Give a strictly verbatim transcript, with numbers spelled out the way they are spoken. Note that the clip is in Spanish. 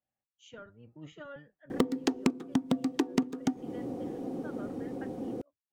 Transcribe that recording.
Jordi Pujol recibió el título de presidente fundador del partido.